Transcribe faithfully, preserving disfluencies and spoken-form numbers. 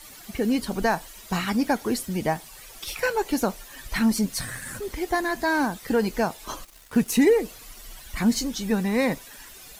변이 저보다 많이 갖고 있습니다. 기가 막혀서 당신 참 대단하다. 그러니까 그치? 당신 주변에